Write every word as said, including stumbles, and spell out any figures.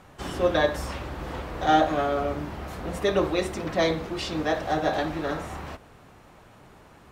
so that uh, um, instead of wasting time pushing that other ambulance,